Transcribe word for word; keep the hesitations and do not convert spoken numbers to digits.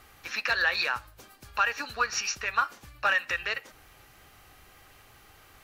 la I A. Parece un buen sistema para entender